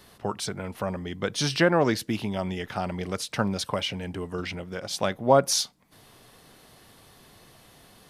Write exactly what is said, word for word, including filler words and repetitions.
report sitting in front of me, but just generally speaking on the economy, let's turn this question into a version of this. Like what's,